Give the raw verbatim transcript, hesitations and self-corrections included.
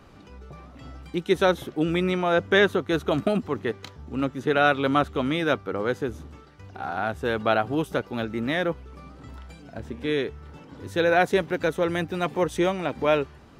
Y quizás un mínimo de peso, que es común porque uno quisiera darle más comida, pero a veces ah, se barajusta con el dinero. Así que se le da siempre casualmente una porción, la cual